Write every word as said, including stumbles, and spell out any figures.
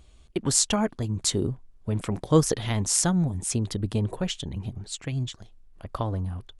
It was startling, too, when from close at hand someone seemed to begin questioning him strangely by calling out,